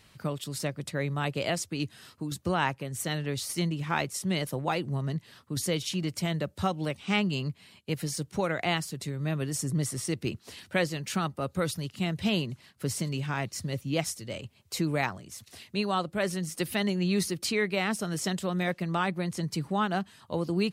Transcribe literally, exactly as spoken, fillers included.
Agricultural Secretary Micah Espy, who's black, and Senator Cindy Hyde-Smith, a white woman, who said she'd attend a public hanging if a supporter asked her to. Remember, this is Mississippi. President Trump uh, personally campaigned for Cindy Hyde-Smith yesterday, two rallies. Meanwhile, the president is defending the use of tear gas on the Central American migrants in Tijuana over the weekend.